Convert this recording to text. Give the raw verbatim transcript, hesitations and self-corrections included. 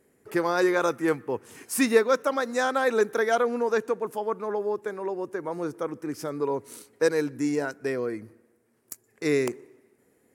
que van a llegar a tiempo. Si llegó esta mañana y le entregaron uno de estos, por favor no lo boten, no lo boten. Vamos a estar utilizándolo en el día de hoy. Eh,